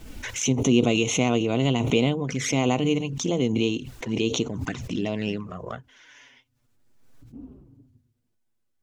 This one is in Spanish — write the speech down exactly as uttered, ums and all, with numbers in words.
Siento que para que sea, para que valga la pena, como que sea larga y tranquila, tendría, tendríais que compartirla con alguien más, weón.